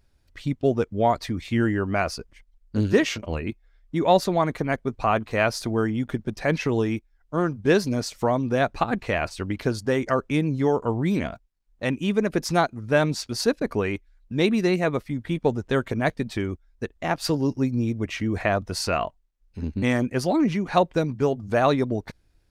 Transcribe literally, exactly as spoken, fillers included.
people that want to hear your message. Mm-hmm. Additionally, you also want to connect with podcasts to where you could potentially earn business from that podcaster because they are in your arena. And even if it's not them specifically, maybe they have a few people that they're connected to that absolutely need what you have to sell. Mm-hmm. And as long as you help them build valuable